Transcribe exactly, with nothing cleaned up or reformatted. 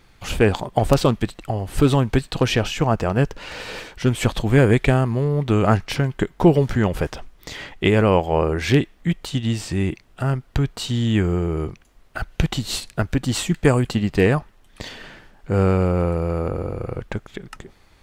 Je fais, en, faisant une petite, en faisant une petite recherche sur internet, je me suis retrouvé avec un monde, un chunk corrompu en fait. Et alors euh, j'ai utilisé un petit, euh, un petit, un petit super utilitaire. Euh,